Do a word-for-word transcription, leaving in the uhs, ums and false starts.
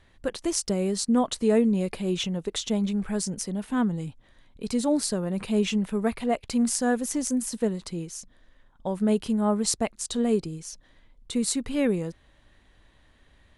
But this day is not the only occasion of exchanging presents in a family. It is also an occasion for recollecting services and civilities, of making our respects to ladies, to superiors,